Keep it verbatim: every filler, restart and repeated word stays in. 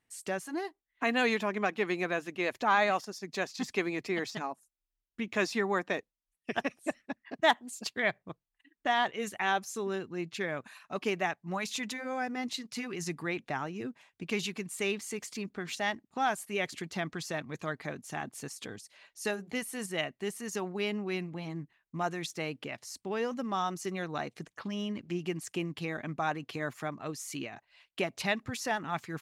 doesn't it? I know you're talking about giving it as a gift. I also suggest just giving it to yourself because you're worth it. That's true. That is absolutely true. Okay, that Moisture Duo I mentioned too is a great value because you can save sixteen percent plus the extra ten percent with our code Sad Sisters. So this is it. This is a win-win-win Mother's Day gift. Spoil the moms in your life with clean vegan skincare and body care from Osea. Get ten percent off your